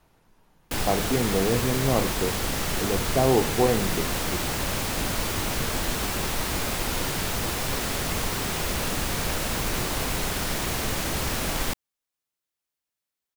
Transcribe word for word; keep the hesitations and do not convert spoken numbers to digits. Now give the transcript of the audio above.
partiendo desde el norte, el octavo puente.